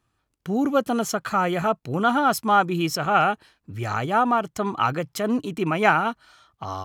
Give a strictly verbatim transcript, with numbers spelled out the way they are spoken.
पूर्वतनसखायः पुनः अस्माभिः सह व्यायामार्थम् आगच्छन् इति मया